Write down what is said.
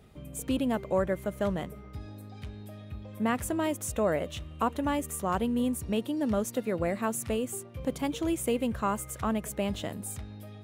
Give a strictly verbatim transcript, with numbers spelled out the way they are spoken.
Speeding up order fulfillment. Maximized storage. Optimized slotting means making the most of your warehouse space, potentially saving costs on expansions.